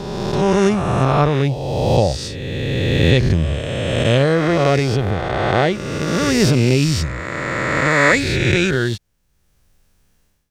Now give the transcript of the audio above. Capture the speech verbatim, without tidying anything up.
Oh, sick. Everybody's right. It is amazing. Right.